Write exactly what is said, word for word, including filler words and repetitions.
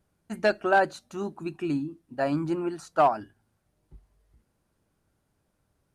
Release the clutch too quickly, the engine will stall.